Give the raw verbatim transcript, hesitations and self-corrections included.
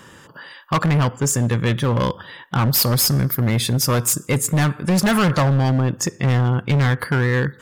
How can I help this individual um, source some information? So it's it's never there's never a dull moment uh, in our career.